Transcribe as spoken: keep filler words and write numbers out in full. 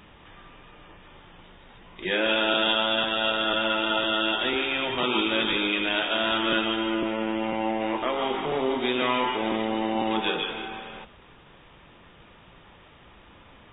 يا أيها الذين آمنوا أوفوا بالعقود